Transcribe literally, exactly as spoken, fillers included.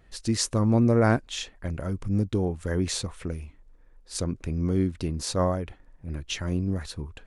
Pressed his thumb on the latch and opened the door very softly. Something moved inside, and a chain rattled.